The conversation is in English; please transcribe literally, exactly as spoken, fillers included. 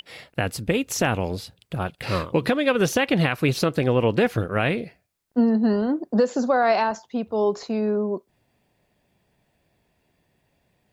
That's Bates Saddles dot com. Well, coming up in the second half, we have something a little different, right? Mm-hmm. This is where I asked people to